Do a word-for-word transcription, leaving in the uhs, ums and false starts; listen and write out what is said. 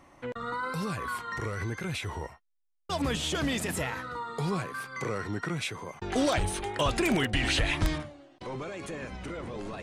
Лайф прагне кращого. Повно щомісяця. Лайф прагне кращого. Лайф. Отримуй більше. Обирайте Travel Life.